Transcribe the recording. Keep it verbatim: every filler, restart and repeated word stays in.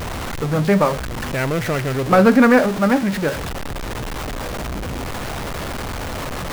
Tô vendo, tem bala. Tem arma no chão aqui onde eu tô. Mas aqui na minha, na minha frente, Beto.